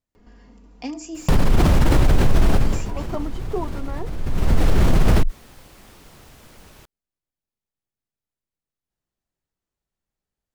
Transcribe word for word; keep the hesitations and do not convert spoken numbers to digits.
N C C. Gostamos de tudo, né?